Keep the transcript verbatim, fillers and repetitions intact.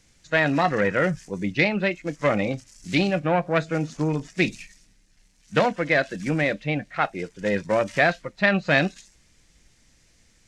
Stand moderator will be James H. McBurney, Dean of Northwestern School of Speech. Don't forget that you may obtain a copy of today's broadcast for ten cents